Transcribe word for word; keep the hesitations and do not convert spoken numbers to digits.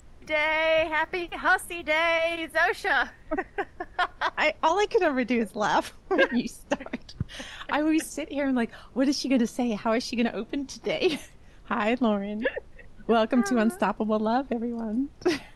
day, happy hussy day, Zosha. I all I could ever do is laugh when you start. I always sit here and like, what is she going to say? How is she going to open today? Hi, Lauren. Welcome to Unstoppable Love, everyone.